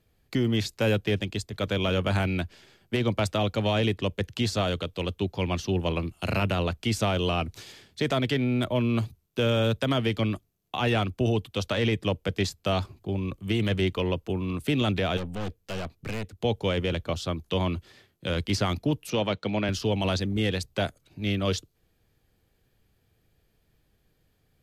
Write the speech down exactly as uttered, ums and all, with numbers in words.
näkymistä ja tietenkin sitten katsellaan jo vähän viikon päästä alkavaa Elite Loppet-kisaa, joka tuolla Tukholman Sulvallan radalla kisaillaan. Siitä ainakin on ö, tämän viikon ajan puhuttu tuosta Elite Loppetista, kun viime viikonlopun Finlandia-ajon voittaja Brett Poko ei vieläkään ole saanut tuohon ö, kisaan kutsua, vaikka monen suomalaisen mielestä niin olisi